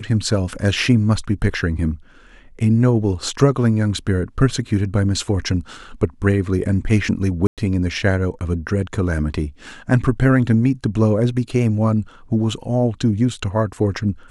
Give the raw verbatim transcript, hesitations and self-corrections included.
himself as she must be picturing him. A noble, struggling young spirit, persecuted by misfortune, but bravely and patiently waiting in the shadow of a dread calamity, and preparing to meet the blow as became one who was all too used to hard fortune,